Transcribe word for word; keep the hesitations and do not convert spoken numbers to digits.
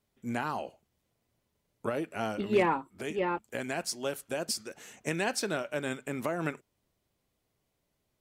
now. Right. Uh, yeah. I mean, they, yeah. And that's left. That's the, and that's in a in an environment